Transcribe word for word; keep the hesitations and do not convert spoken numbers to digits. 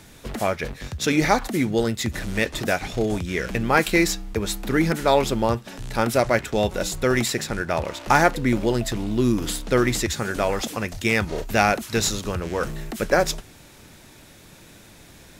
project. So you have to be willing to commit to that whole year. In my case, it was three hundred dollars a month, times that by twelve, that's three thousand six hundred dollars. I have to be willing to lose three thousand six hundred dollars on a gamble that this is going to work. But that's